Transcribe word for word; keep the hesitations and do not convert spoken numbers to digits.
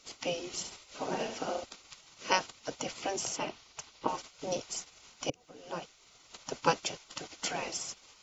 space, however, have a different set of needs they would like the budget to address.